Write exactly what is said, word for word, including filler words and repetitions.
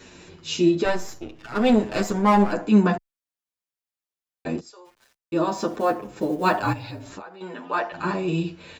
she just, I mean, as a mom, I think my so they all support for what I have, I mean, what I